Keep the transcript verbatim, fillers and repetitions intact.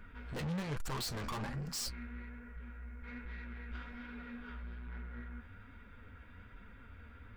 Let me know your thoughts in the comments.